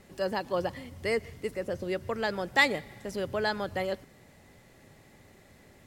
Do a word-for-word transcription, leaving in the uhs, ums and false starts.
toda esa cosa. Entonces, dice que se subió por las montañas, se subió por las montañas.